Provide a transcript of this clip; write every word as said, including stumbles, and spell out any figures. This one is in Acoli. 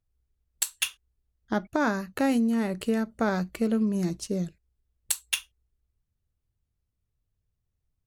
Apar ka inyayo ki apar kelo mia acel.